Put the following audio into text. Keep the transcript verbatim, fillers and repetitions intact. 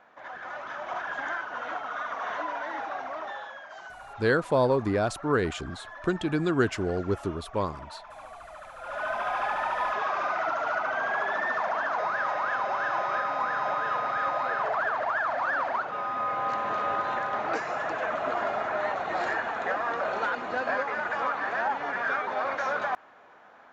There followed the aspirations, printed in the ritual with the response.